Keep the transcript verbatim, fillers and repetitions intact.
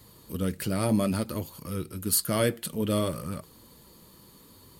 oder klar, man hat auch äh, geskypt oder